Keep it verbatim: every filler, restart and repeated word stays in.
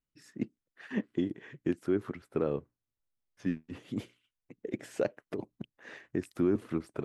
Sí, y estuve frustrado. Sí, exacto. Estuve frustrado.